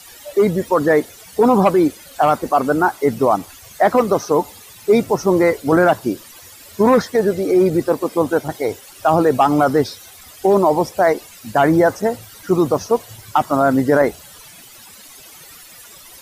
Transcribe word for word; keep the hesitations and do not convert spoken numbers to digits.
এই বিপর্যয় কোনোভাবেই এড়াতে পারবেন না এরদোয়ান। এখন দর্শক, এই প্রসঙ্গে বলে রাখি, তুরস্কে যদি এই বিতর্ক চলতে থাকে তাহলে বাংলাদেশ কোন অবস্থায় দাঁড়িয়ে আছে শুধু দর্শক আপনারা নিজেরাই